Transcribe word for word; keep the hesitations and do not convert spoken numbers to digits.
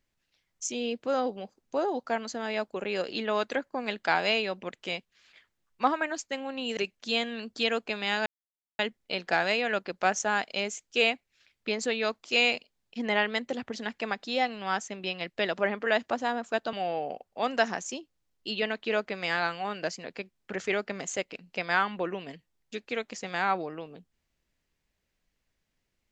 Sí, puedo, bu- puedo buscar, no se me había ocurrido. Y lo otro es con el cabello, porque más o menos tengo una idea de quién quiero que me haga el, el cabello. Lo que pasa es que pienso yo que generalmente las personas que maquillan no hacen bien el pelo. Por ejemplo, la vez pasada me fui a tomar ondas así y yo no quiero que me hagan ondas, sino que prefiero que me sequen, que me hagan volumen. Yo quiero que se me haga volumen.